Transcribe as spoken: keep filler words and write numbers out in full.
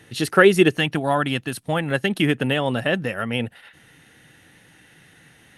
it's just crazy to think that we're already at this point, and I think you hit the nail on the head there. I mean,